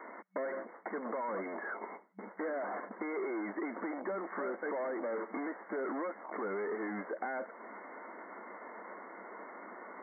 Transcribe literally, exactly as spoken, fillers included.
like combined. Yeah, it is. It's been done for us by Mister Russ Cluett, who's at